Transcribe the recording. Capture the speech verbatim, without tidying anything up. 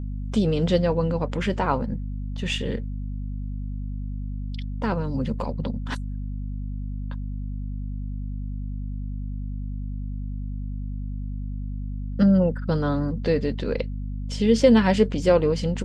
地名真叫温哥华，不是大文，就是大文，我就搞不懂。嗯，可能对对对，其实现在还是比较流行